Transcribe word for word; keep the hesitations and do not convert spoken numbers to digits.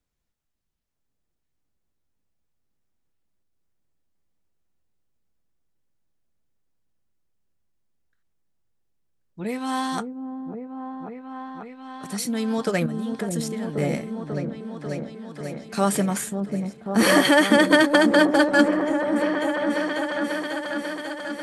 これは、私の妹が今妊活してるんで、買わせます。